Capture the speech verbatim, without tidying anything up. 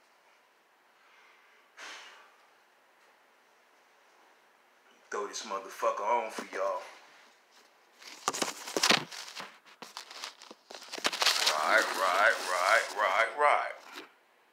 Throw this motherfucker on for y'all. Right, right, right, right, right.